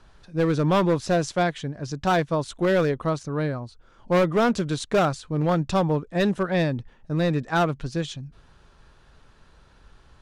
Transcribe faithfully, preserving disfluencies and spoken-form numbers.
There was a mumble of satisfaction as the tie fell squarely across the rails, or a grunt of disgust when one tumbled end for end and landed out of position.